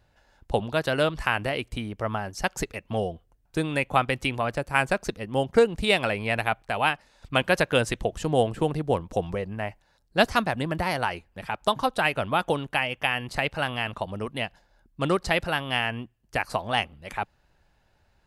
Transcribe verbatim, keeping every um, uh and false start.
ผมก็จะเริ่มทานได้อีกทีประมาณสักสิบเอ็ดโมงซึ่งในความเป็นจริงผมจะทานสักสิบเอ็ดโมงครึ่งเที่ยงอะไรเงี้ยนะครับแต่ว่ามันก็จะเกินสิบหกชั่วโมงช่วงที่บ่นผมเว้นนะแล้วทำแบบนี้มันได้อะไรนะครับต้องเข้าใจก่อนว่ากลไกการใช้พลังงานของมนุษย์เนี่ยมนุษย์ใช้พลังงานจากสองแหล่งนะครับ